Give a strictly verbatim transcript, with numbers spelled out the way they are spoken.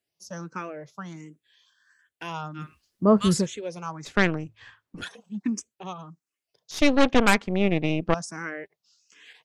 necessarily call her a friend. Um, mostly so she wasn't always friendly. uh, she lived in my community, bless her heart.